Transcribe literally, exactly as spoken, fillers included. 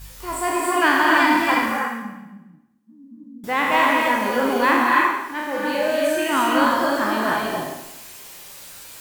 थासारिखौ लानानै दा गाज्रि जानायल' नङा नाथाय बियो सिगाङावनो फोखानायमोन।